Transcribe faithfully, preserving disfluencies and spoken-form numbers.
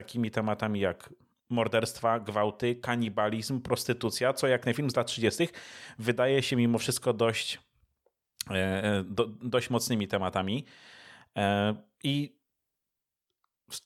takimi tematami jak morderstwa, gwałty, kanibalizm, prostytucja, co jak na film z lat trzydziestych wydaje się mimo wszystko dość, do, dość mocnymi tematami. I